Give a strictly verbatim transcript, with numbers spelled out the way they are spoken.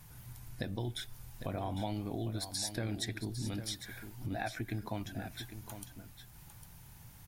They built what are among the oldest stone settlements on the African continent.